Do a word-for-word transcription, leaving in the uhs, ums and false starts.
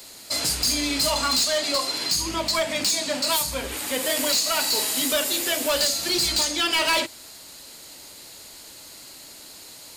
Mini Roja, en serio, tú no puedes entiendes rapper, que tengo el frasco, invertiste en Wall Street y mañana hay